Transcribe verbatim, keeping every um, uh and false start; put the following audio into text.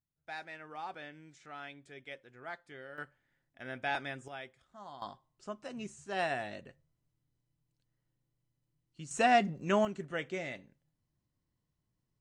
Batman and Robin trying to get the director, and then Batman's like, huh, something he said. He said no one could break in.